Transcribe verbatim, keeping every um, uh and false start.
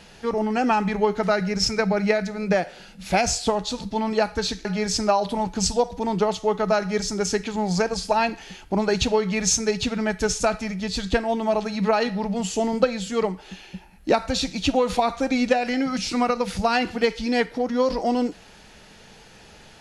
Onun hemen bir boy kadar gerisinde Bariyer dibinde Fast Churchill, bunun yaklaşık gerisinde Altınol Kızılok, bunun dört boy kadar gerisinde sekiz numaralı Zerisline, bunun da iki boy gerisinde iki bir metre start yeri geçirirken on numaralı İbrahim grubun sonunda izliyorum. Yaklaşık iki boy farkları ilerleniyor. üç numaralı Flying Black yine koruyor. Onun